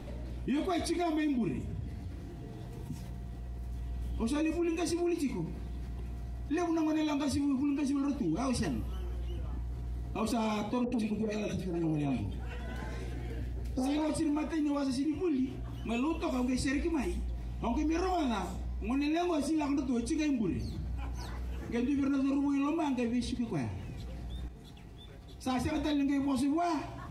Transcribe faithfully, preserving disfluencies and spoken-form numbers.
Yo kwa chika mburi. Osali bulinga si politiko. Le unangone langa si bulinga si rotu. Ausan. Ausa torto si kuku ala si kana ngoliang. Sino si mate ni wasa si buli. Meluto ka ngai seriki mai. Onke mirona ngone lengo si lang rotu chika mburi. Ganti berna rumu loma ngai bisiku kwa. Sa sa tal ngai posiwa.